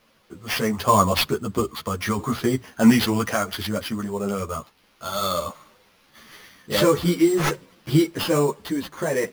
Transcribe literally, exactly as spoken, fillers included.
at the same time, I've split the books by geography, and these are all the characters you actually really want to know about. Oh. Yeah. So he is, he. So to his credit,